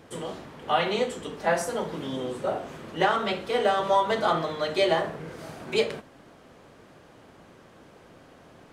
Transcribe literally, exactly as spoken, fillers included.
Aynaya tutup tersten okuduğunuzda La Mekke, La Muhammed anlamına gelen bir